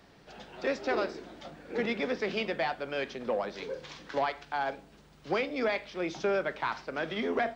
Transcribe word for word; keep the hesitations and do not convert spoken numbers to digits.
Just tell us, could you give us a hint about the merchandising? Like, um, when you actually serve a customer, do you wrap